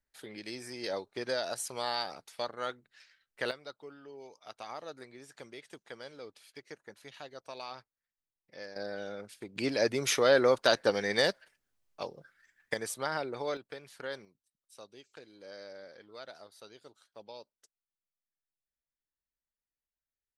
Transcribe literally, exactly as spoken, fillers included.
في انجليزي او كده، اسمع، اتفرج، الكلام ده كله، اتعرض لانجليزي. كان بيكتب كمان لو تفتكر كان في حاجة طالعة آه، في الجيل القديم شوية اللي هو بتاع الثمانينات، او كان اسمها اللي هو البين فريند، صديق ال- آه، الورق او صديق الخطابات.